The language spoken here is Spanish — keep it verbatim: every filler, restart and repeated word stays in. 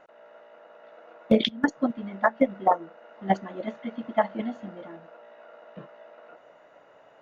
El clima es continental templado, con las mayores precipitaciones en verano.